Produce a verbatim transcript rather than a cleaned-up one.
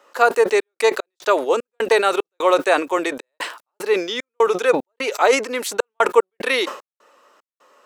ಖಾತೆ ತೆರೆಯೋಕೆ ಕನಿಷ್ಠ ಒಂದ್ ಗಂಟೆ ಏನಾದ್ರೂ ತಗೊಳತ್ತೆ ಅನ್ಕೊಂಡಿದ್ದೆ, ಆದ್ರೆ ನೀವ್ ನೋಡಿದ್ರೆ ಬರೀ ಐದ್ ನಿಮಿಷದಲ್ಲಿ ಮಾಡ್ಕೊಟ್ಬಿಟ್ರಿ.